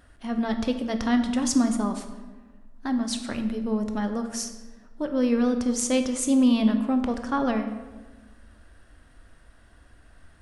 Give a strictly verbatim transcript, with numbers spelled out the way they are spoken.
I have not taken the time to dress myself. I must frighten people with my looks. What will your relatives say to see me in a crumpled collar?